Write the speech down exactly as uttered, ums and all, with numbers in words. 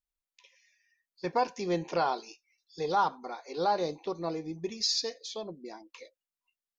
Le parti ventrali, le labbra e l'area intorno alle vibrisse sono bianche.